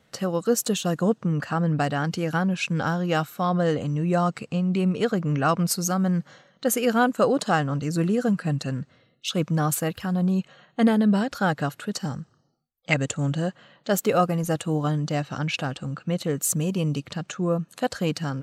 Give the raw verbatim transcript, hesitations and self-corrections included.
terroristischer Gruppen kamen bei der anti-iranischen Aria-Formel in New York in dem irrigen Glauben zusammen, dass sie Iran verurteilen und isolieren könnten, schrieb Nasser Kanani in einem Beitrag auf Twitter. Er betonte, dass die Organisatoren der Veranstaltung mittels Mediendiktatur Vertretern